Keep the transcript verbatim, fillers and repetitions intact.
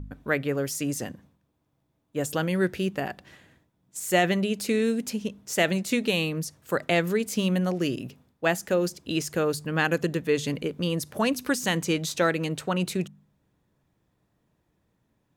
regular season. Yes, let me repeat that. seventy-two, te- seventy-two games for every team in the league. West Coast, East Coast, no matter the division. It means points percentage starting in twenty-two